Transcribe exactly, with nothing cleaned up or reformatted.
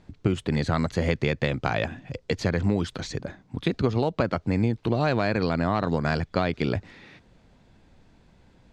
pysty, niin sä annat se heti eteenpäin ja et sä edes muista sitä. Mutta sitten kun sä lopetat, niin niitä tulee aivan erilainen arvo näille kaikille.